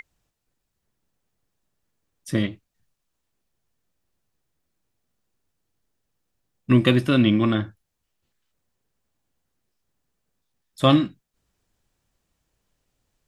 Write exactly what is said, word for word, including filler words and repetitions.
Sí, nunca he visto ninguna. Son,